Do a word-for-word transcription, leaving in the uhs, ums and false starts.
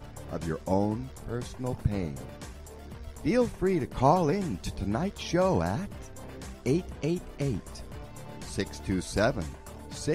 of your own personal pain. Feel free to call in to tonight's show at eight eight eight, six two seven,